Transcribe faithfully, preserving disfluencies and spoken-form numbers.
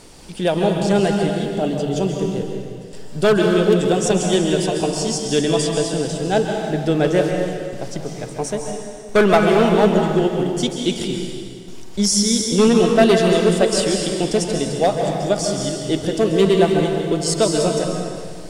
particulièrement bien accueilli par les dirigeants du P P F. Dans le numéro du vingt-cinq juillet mille neuf cent trente-six de l'Émancipation nationale, l'hebdomadaire du Parti populaire français, Paul Marion, membre du bureau politique, écrit « Ici, nous n'aimons pas les généreux factieux qui contestent les droits du pouvoir civil et prétendent mêler l'armée aux discordes internes.